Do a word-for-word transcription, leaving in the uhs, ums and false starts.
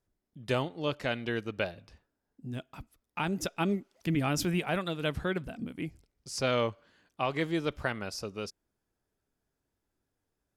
Don't Look Under the Bed. No, I'm t- I'm going to be honest with you. I don't know that I've heard of that movie. So I'll give you the premise of this.